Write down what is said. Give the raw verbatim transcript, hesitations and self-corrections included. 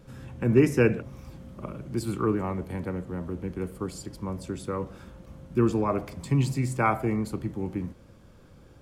And they said, uh, this was early on in the pandemic, remember, maybe the first six months or so, there was a lot of contingency staffing, so people were being